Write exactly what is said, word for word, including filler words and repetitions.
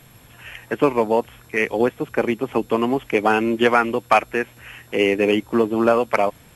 Esos robots que, o estos carritos autónomos que van llevando partes eh, de vehículos de un lado para otro.